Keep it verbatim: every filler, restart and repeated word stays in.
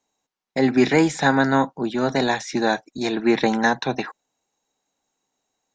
El virrey Sámano huyó de la ciudad y el virreinato dejó.